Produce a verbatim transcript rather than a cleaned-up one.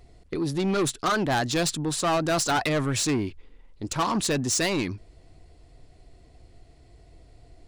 It was the most undigestible sawdust I ever see, and Tom said the same.